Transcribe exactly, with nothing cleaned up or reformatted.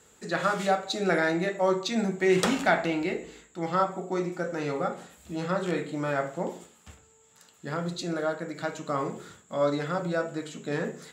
जहाँ भी आप चिन्ह लगाएंगे और चिन्ह पे ही काटेंगे तो वहाँ आपको कोई दिक्कत नहीं होगा। तो यहाँ जो है कि मैं आपको यहाँ भी चिन्ह लगा के दिखा चुका हूँ और यहाँ भी आप देख चुके हैं